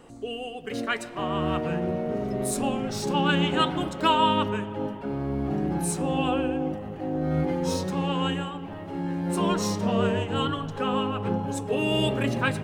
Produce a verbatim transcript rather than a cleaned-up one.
Obrigkeit haben, Zoll, Steuern und Gaben. Zoll, Steuern, Zoll, Steuern und Gaben muss Obrigkeit